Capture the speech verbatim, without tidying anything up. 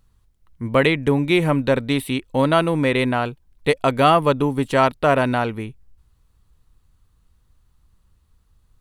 ਬੜੀ ਡੂੰਘੀ ਹਮਦਰਦੀ ਸੀ ਉਹਨਾਂ ਨੂੰ ਮੇਰੇ ਨਾਲ, ਤੇ ਅਗਾਂਹ-ਵਧੂ ਵਿਚਾਰਧਾਰਾ ਨਾਲ ਵੀ.